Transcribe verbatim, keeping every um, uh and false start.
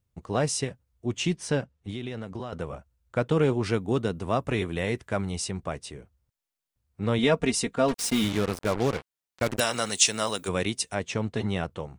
классе учится Елена Гладова, которая уже года два проявляет ко мне симпатию. Но я пресекал все ее разговоры, когда она начинала говорить о чем-то не о том.